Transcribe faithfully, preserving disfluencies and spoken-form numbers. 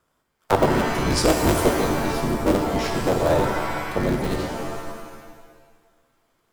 Aber mit dieser unvergänglichen, guten Spielerei kommen wir